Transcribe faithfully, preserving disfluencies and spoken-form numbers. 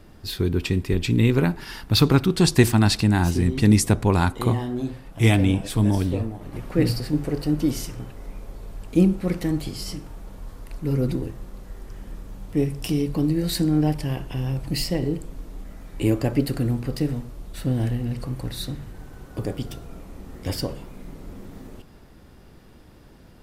i suoi docenti a Ginevra, ma soprattutto Stefana Ashkenazy, sì, pianista polacco, e Ani, e Ani sua moglie. sua moglie. Questo è importantissimo, importantissimo, loro due, perché quando io sono andata a Bruxelles e ho capito che non potevo suonare nel concorso, ho capito, da sola.